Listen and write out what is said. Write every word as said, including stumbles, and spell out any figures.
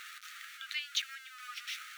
Ну ты ничего не можешь.